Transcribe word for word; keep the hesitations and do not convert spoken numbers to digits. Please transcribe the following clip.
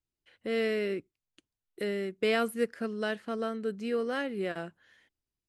Ee, e, beyaz yakalılar falan da diyorlar ya.